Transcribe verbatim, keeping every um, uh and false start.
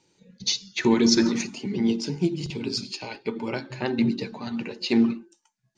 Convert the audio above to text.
Iki cyorezo gifite ibimenyetso nk'iby'icyorezo cya Ebola kandi bijya kwandura kimwe.